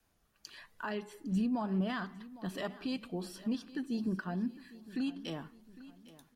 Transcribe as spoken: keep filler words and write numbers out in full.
Als Simon merkt, dass er Petrus nicht besiegen kann, flieht er.